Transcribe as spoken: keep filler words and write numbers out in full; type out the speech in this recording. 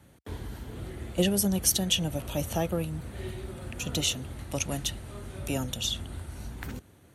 It was an extension of a Pythagorean tradition, but went beyond it.